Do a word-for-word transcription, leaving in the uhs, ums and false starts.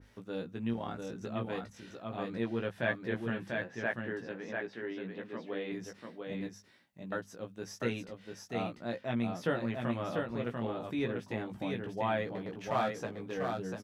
the the nuances, the, the nuances of it. Of um, it. It would affect um, different, would affect uh, sectors of industry in different ways, different ways. And parts of the state, of the state. Um, I, I mean, uh, certainly I from mean, a certainly from a theater standpoint, theater why it would trucks. I mean, there's, there's